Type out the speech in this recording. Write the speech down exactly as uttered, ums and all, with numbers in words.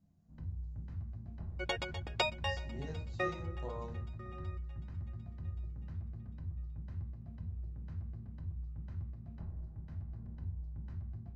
Смертью пал.